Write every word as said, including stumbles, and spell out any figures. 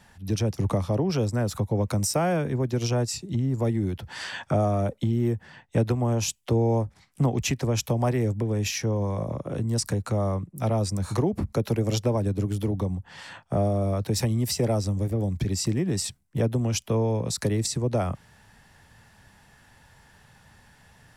держать в руках оружие, знают, с какого конца его держать, и воюют. И я думаю, что, ну, учитывая, что у Мареев было еще несколько разных групп, которые враждовали друг с другом, то есть они не все разом в Вавилон переселились, я думаю, что, скорее всего, да.